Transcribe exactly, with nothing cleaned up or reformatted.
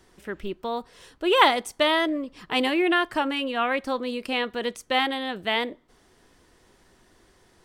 for people. But yeah, it's been, I know you're not coming. You already told me you can't, but it's been an event